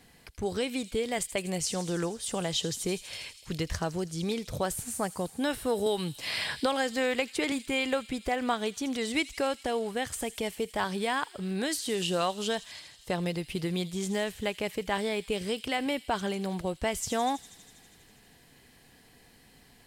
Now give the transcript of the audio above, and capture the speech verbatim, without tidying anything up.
Pour éviter la stagnation de l'eau sur la chaussée, coût des travaux dix mille trois cent cinquante-neuf euros. Dans le reste de l'actualité, l'hôpital maritime de Zuidcote a ouvert sa cafétéria Monsieur Georges. Fermée depuis deux mille dix-neuf, la cafétéria a été réclamée par les nombreux patients.